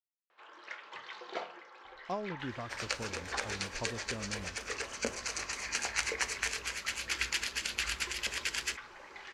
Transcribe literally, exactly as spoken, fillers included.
All of the Vox recordings are in the public domain.